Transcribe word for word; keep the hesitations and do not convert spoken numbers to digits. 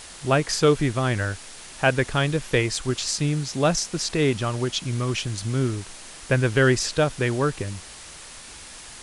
like Sophie Viner, had the kind of face which seems less the stage on which emotions move than the very stuff they work in.